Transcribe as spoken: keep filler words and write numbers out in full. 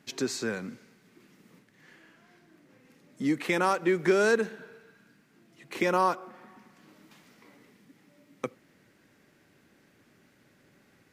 to sin. You cannot do good. You cannot